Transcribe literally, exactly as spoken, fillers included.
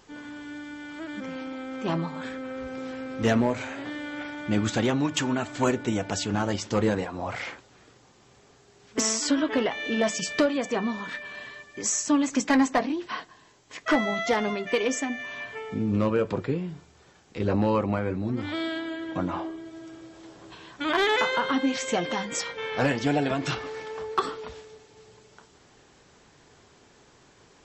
De, de amor. De amor. Me gustaría mucho una fuerte y apasionada historia de amor. Solo que la, las historias de amor son las que están hasta arriba. Como ya no me interesan. No veo por qué. El amor mueve el mundo. ¿O no? A, a, a ver si alcanzo. A ver, yo la levanto.